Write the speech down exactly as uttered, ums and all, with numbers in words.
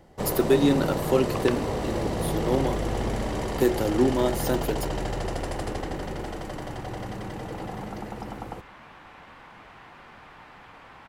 Stabilien erfolgten in Sonoma, Petaluma, San Francisco.